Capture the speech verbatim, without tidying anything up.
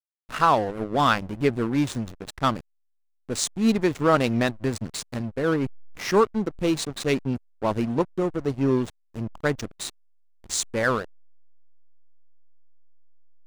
howl or whine to give the reasons of his coming. The speed of his running meant business, and Barry shortened the pace of Satan while he looked over the hills, incredulous, despairing.